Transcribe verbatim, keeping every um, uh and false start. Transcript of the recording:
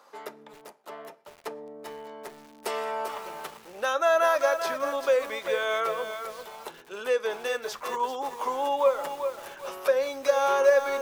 Now that I got two baby girls living in this cruel, cruel world, I thank God every